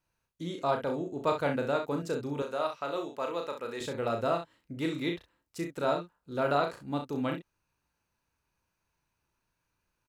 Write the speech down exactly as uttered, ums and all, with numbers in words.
ಈ ಆಟವು ಉಪಖಂಡದ ಕೊಂಚ ದೂರದ ಹಲವು ಪರ್ವತ ಪ್ರದೇಶಗಳಾದ ಗಿಲ್ಗಿಟ್, ಚಿತ್ರಾಲ್, ಲಡಾಖ್ ಮತ್ತು ಮಣಿಪುರದಲ್ಲಿ ನಡೆಯುತ್ತದೆ.